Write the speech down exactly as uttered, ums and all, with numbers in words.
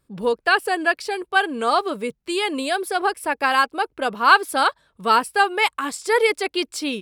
भोक्ता संरक्षण पर नव वित्तीय नियमसभक सकारात्मक प्रभावसँ वास्तवमे आश्चर्यचकित छी।